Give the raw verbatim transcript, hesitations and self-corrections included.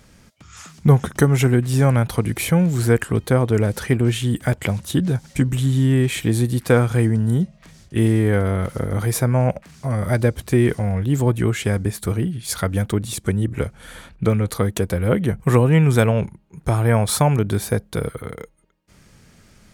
Donc, comme je le disais en introduction, vous êtes l'auteur de la trilogie Atlantide, publiée chez les éditeurs Réunis et euh, récemment euh, adaptée en livre audio chez A B Story. Il sera bientôt disponible dans notre catalogue. Aujourd'hui, nous allons parler ensemble de cette euh,